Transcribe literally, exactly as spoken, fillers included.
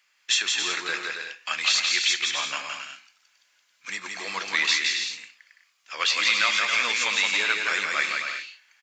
Is 'n woorde aan die skeepsbemanning. Moenie bekommerd wees nie. Daar was hierdie nag 'n engel van die Here by my.